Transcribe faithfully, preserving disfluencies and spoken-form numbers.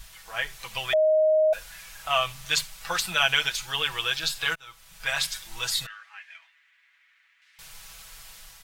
right? But believe it. Um, this person that I know that's really religious, they're the best listener I know.